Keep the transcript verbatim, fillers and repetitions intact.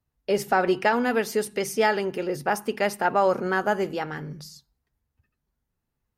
Es fabricà una versió especial en què l'esvàstica estava ornada de diamants.